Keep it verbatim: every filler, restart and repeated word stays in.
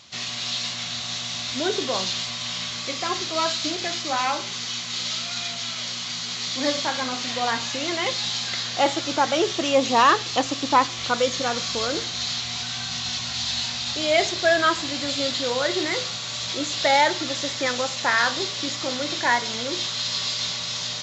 Muito bom. Então ficou assim, pessoal, o resultado da nossa bolachinha, né? Essa aqui tá bem fria já. Essa aqui tá, acabei de tirar do forno. E esse foi o nosso videozinho de hoje, né? Espero que vocês tenham gostado. Fiz com muito carinho.